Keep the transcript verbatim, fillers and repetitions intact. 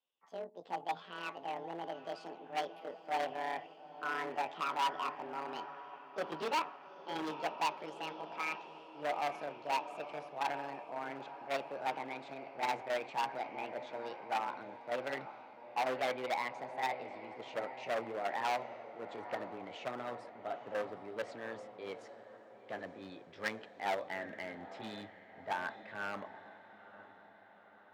too, because they have their limited edition grapefruit flavor on their catalog at the moment. If you do that, and you get that free sample pack, you'll also get citrus, watermelon, orange, grapefruit, like I mentioned, raspberry, chocolate, mango, chili, raw, unflavored. All you gotta do to access that is use the show, show U R L, which is gonna be in the show notes, but for those of you listeners, it's gonna be drink l m n t dot com